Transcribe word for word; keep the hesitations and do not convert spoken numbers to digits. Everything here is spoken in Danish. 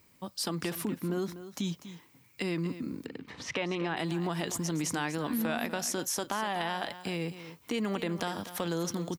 som bliver fulgt med de øhm, scanninger af livmoderhalsen, som vi snakkede om før. Ikke? Så, så der er, øh, det er nogle af dem, der får lavet sådan nogle